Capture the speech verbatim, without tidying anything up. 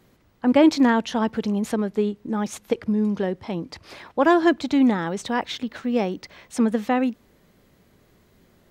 I'm going to now try putting in some of the nice thick Moonglow paint. What I hope to do now is to actually create some of the very